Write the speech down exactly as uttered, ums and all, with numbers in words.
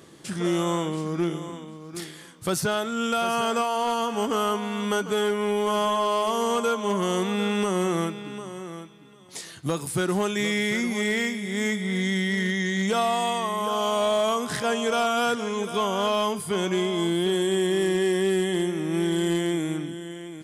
فصل على محمد وآل محمد واغفره لي يا خير الغافرين.